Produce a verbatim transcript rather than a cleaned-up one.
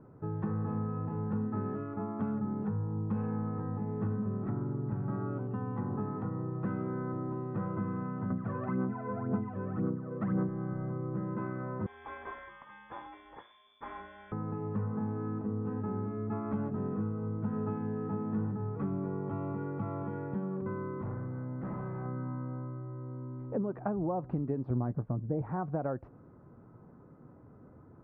And look, I love condenser microphones. They have that art.